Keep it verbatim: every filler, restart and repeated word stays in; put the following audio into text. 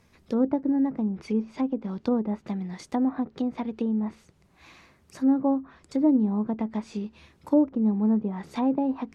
銅鐸の中に吊り下げて音を出すための下も発見されています。その後、徐々に大型化し、高機のものでは最大ひゃく